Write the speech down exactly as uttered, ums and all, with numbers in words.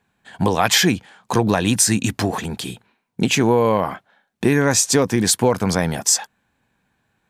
Младший — круглолицый и пухленький. Ничего, перерастет или спортом займется.